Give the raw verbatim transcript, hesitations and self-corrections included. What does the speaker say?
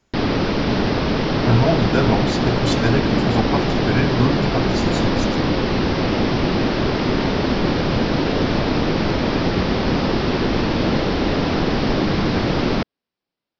Un membre d'Avance est considéré comme faisant partie de l'aile gauche du Parti socialiste.